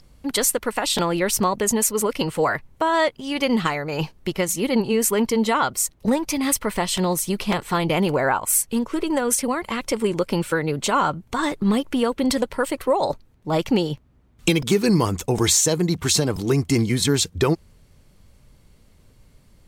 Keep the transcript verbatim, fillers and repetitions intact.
Just the professional your small business was looking for. But you didn't hire me because you didn't use LinkedIn Jobs. LinkedIn has professionals you can't find anywhere else, including those who aren't actively looking for a new job, but might be open to the perfect role, like me. In a given month, over seventy percent of LinkedIn users don't